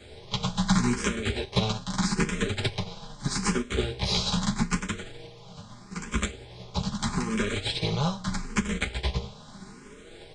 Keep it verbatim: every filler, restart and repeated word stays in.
Anything we hit that is templates, home.html.